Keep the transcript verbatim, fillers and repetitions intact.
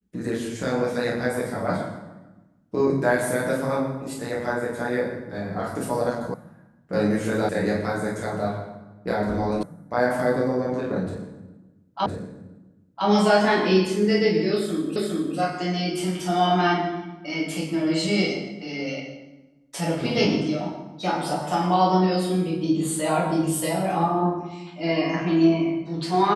Bir de şu, şu an mesela yapay zeka var. Bu derslerde falan işte yapay zekayı e, aktif olarak kullan. Böyle müfredatta yapay zekadan yardım alın. Bayağı faydalı olabilir bence. Ama zaten eğitimde de biliyorsun, biliyorsun uzaktan eğitim tamamen e, teknoloji e, tarafıyla gidiyor. Ya uzaktan bağlanıyorsun bir bilgisayar, bilgisayar ağ, e, hani bu tamamen